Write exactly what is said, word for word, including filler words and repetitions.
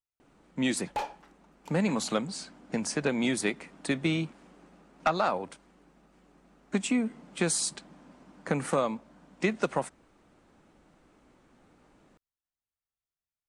Music. Many Muslims consider music to be allowed. Could you just confirm, did the Prophet